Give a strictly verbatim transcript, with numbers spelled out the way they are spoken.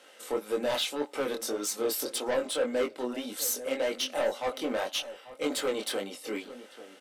for the Nashville Predators versus the Toronto Maple Leafs N H L hockey match in twenty twenty-three.